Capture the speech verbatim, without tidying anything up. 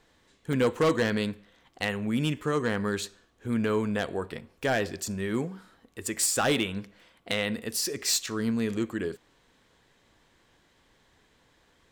who know programming, and we need programmers who know networking. Guys, it's new, it's exciting, and it's extremely lucrative.